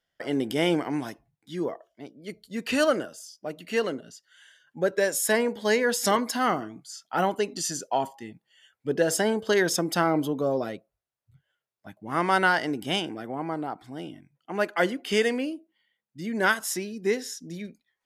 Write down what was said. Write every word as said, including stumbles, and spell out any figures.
in the game, I'm like, you are, man, you, you're killing us. Like, you're killing us. But that same player sometimes, I don't think this is often, but that same player sometimes will go like, like, why am I not in the game? Like, why am I not playing? I'm like, are you kidding me? Do you not see this? Do you